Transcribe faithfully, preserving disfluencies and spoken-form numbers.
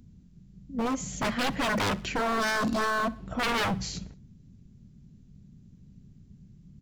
This happened to my college.